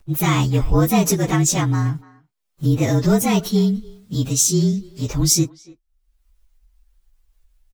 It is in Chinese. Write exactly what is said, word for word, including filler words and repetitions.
你在也活在这个当下吗？你的耳朵在听，你的心也同时